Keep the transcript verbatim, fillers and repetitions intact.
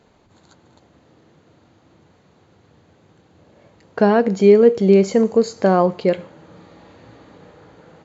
как делать лесенку сталкер